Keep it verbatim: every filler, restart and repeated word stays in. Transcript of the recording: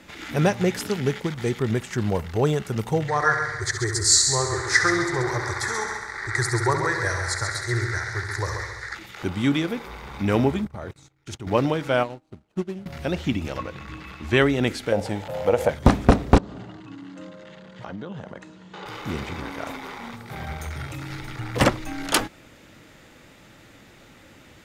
And that makes the liquid vapor mixture more buoyant than the cold water, which creates a slug or train flow up the tube because the one-way valve stops any backward flow. The beauty of it? No moving parts, just a one-way valve, some tubing, and a heating element. Very inexpensive, but effective. I'm Bill Hammack, the Engineer Guy.